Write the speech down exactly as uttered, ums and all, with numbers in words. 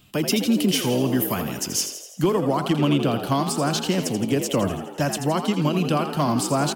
by taking control of your finances. Go to rocketmoney dot com slash cancel to get started. That's rocketmoney dot com slash